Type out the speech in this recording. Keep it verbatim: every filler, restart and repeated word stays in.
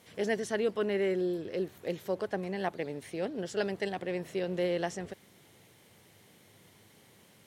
Es necesario poner el, el, el foco también en la prevención, no solamente en la prevención de las enfermedades.